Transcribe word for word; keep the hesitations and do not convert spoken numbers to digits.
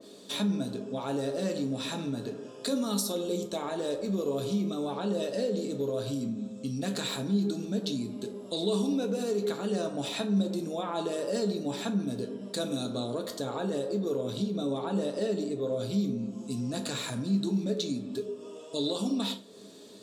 محمد وعلى آل محمد كما صليت على إبراهيم وعلى آل إبراهيم إنك حميد مجيد. اللهم بارك على محمد وعلى آل محمد كما باركت على إبراهيم وعلى آل إبراهيم إنك حميد مجيد. اللهم